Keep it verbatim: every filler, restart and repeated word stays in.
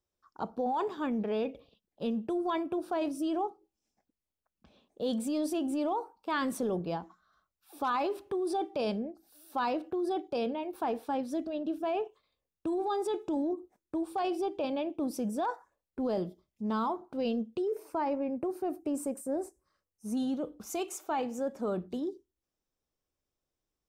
Upon hundred into one two five zero, एक zero से एक जीरो कैंसिल हो गया, फाइव टू ज़ा टेन, फाइव टू ज़ा टेन एंड फाइव फाइव ज़ा ट्वेंटी फाइव, टू वन ज़ा टू, टू फाइव ज़ा टेन एंड टू सिक्स ज़ा twelve. Now twenty-five into fifty-six is zero, six fives are thirty,